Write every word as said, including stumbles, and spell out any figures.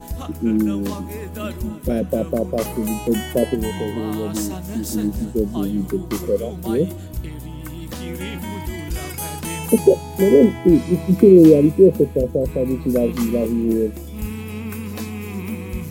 Pas pas pas pas que vous pouvez pas mais même si c'est la réalité, c'est ça, ça, ça, ça,